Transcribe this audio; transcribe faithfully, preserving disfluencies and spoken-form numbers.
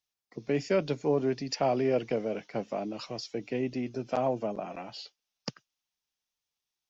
Gobeithio dy fod wedi talu ar gyfer y cyfan achos fe gei di dy ddal fel arall.